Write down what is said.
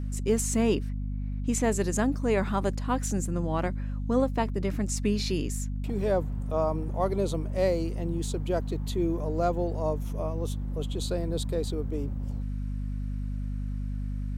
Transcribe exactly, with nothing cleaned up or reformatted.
is safe. He says it is unclear how the toxins in the water will affect the different species. You have um, organism A and you subject it to a level of, uh, let's, let's just say in this case it would be